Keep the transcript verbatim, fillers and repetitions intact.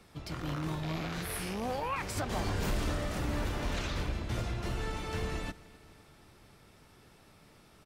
To be more flexible.